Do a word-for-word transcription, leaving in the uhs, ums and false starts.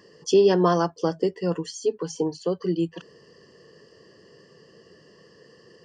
Тія мала платити Русі по сімсот літр.